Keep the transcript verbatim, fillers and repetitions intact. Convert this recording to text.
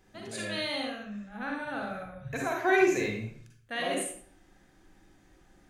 Benjamin. Oh. Isn't that crazy? That like, is